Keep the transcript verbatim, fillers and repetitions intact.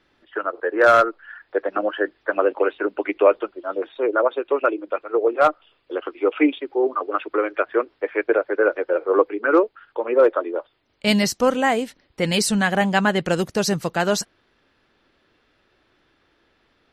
tensión arterial, que tengamos el tema del colesterol un poquito alto. Al final es eh, la base de todo es la alimentación, luego ya el ejercicio físico, una buena suplementación, etcétera, etcétera, etcétera. Pero lo primero, comida de calidad. En Sport Life tenéis una gran gama de productos enfocados